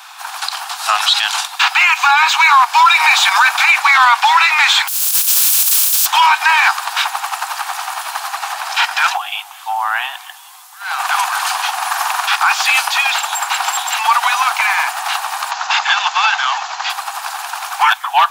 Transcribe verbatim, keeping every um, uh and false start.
I'm scanning. Be advised, we are aborting mission. Repeat, we are aborting mission. Squad now. I'm waiting for it. I see him too. What are we looking at? Hell if I know. What?